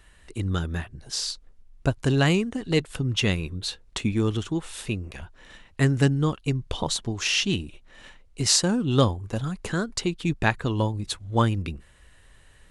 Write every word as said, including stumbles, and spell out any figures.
in my madness. But the lane that led from James to your little finger, and the not impossible she, is so long that I can't take you back along its winding.